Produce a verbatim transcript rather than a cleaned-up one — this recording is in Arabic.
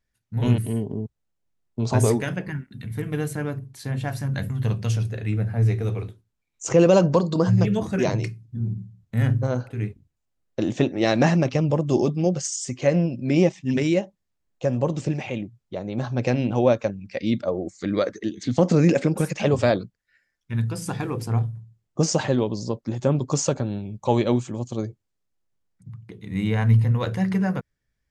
مقرف. امم صعب بس قوي. الكلام ده كان الفيلم ده سنة مش عارف سنة ألفين وتلتاشر تقريبا، حاجة زي كده برضه. بس خلي بالك برضو كان مهما في ك- مخرج. يعني ايه آه بتقول ايه؟ الفيلم يعني مهما كان برضو قدمه، بس كان مية في المية كان برضو فيلم حلو. يعني مهما كان هو كان كئيب، او في الوقت في الفتره دي الافلام كلها بس كانت حلوه حلوة، فعلا. كانت قصة حلوة بصراحة. قصه حلوه بالظبط، الاهتمام بالقصه كان قوي قوي في الفتره دي. يعني كان وقتها كده